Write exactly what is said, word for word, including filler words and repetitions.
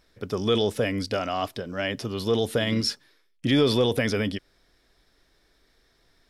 but the little things done often, right? So those little things, you do those little things, I think you